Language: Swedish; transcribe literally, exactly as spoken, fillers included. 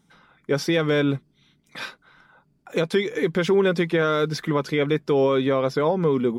jag ser väl... Jag ty- personligen tycker jag det skulle vara trevligt att göra sig av med Olle